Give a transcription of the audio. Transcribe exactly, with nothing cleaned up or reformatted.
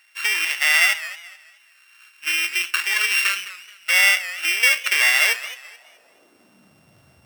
the equation that look like